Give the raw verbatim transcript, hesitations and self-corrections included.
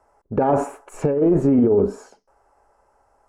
das Celsius,